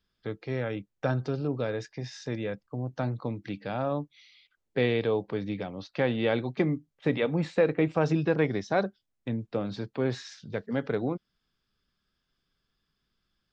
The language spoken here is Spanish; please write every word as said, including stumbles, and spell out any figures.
Creo que hay tantos lugares que sería como tan complicado, pero pues digamos que hay algo que m- sería muy cerca y fácil de regresar. Entonces, pues ya que me pregunto,